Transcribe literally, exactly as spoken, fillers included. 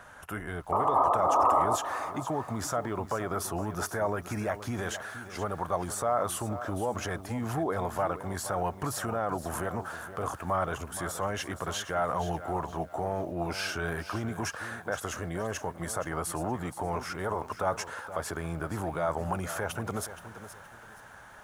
com eurodeputados portugueses e com a Comissária Europeia da Saúde, Stella Kyriakides. Joana Bordalissá assume que o objetivo é levar a Comissão a pressionar o Governo para retomar as negociações e para chegar a um acordo com os clínicos. Nestas reuniões com a Comissária da Saúde e com os eurodeputados vai ser ainda divulgado um manifesto internacional.